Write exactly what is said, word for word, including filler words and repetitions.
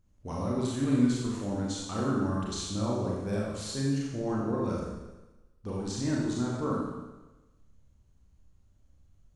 While I was doing this performance, I remarked a smell like that of singed horn or leather, though his hand was not burned.